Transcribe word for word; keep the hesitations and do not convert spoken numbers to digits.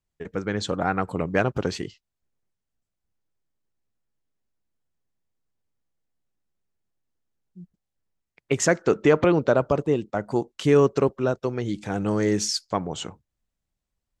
pues venezolana o colombiana, pero sí. Exacto, te iba a preguntar aparte del taco, ¿qué otro plato mexicano es famoso?